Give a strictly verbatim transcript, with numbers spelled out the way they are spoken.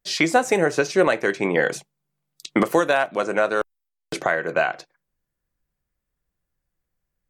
She's not seen her sister in like thirteen years. And before that was another prior to that.